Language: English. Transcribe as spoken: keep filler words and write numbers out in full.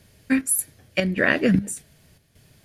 Dwarves and dragons.